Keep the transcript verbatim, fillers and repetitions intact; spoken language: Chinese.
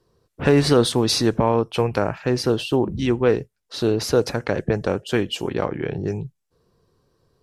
黑色素细胞中的黑色素异位是色彩改变的最主要原因。